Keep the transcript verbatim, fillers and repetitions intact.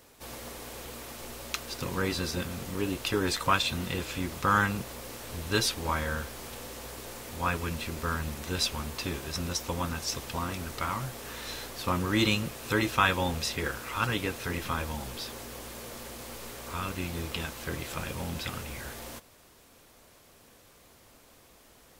Still raises a really curious question. If you burn this wire, why wouldn't you burn this one too? Isn't this the one that's supplying the power? So I'm reading thirty-five ohms here. How do you get thirty-five ohms? How do you get thirty-five ohms on here?